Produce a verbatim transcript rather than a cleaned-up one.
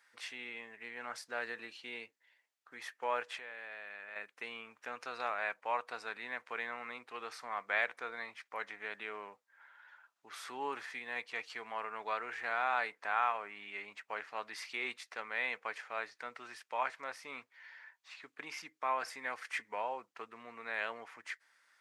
A gente vive numa cidade ali que, que o esporte é, tem tantas é, portas ali, né? Porém, não, nem todas são abertas, né? A gente pode ver ali o, o surf, né? Que aqui eu moro no Guarujá e tal. E a gente pode falar do skate também, pode falar de tantos esportes, mas assim, acho que o principal, assim, né? É o futebol. Todo mundo, né, ama o futebol.